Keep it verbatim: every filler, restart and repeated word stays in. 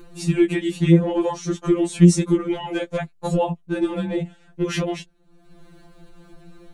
Si le qualifié, en revanche, ce que l'on suit, c'est que le monde croît d'année en année, nous change.